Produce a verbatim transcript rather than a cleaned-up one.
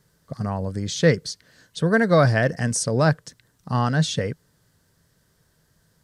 on all of these shapes. So we're going to go ahead and select on a shape.